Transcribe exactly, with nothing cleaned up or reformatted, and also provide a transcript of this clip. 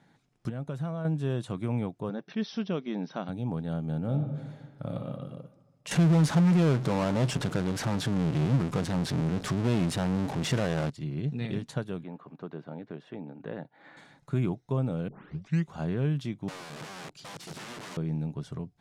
분양가 상한제 적용 요건의 필수적인 사항이 뭐냐면은 어, 최근 삼 개월 동안의 주택가격 상승률이 물가 상승률의 두 배 이상인 곳이라야지 네. 일 차적인 검토 대상이 될 수 있는데 그 요건을 비과열지구 있는 곳으로